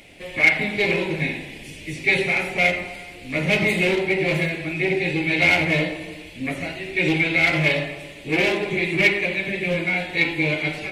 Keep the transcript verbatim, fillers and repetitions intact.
party के लोग हैं, इसके साथ साथ मजहबी लोग भी जो है, मंदिर के जिम्मेदार है, मसाजिद के जिम्मेदार है, लोगों को इन्वाइट करने में जो है ना एक अच्छा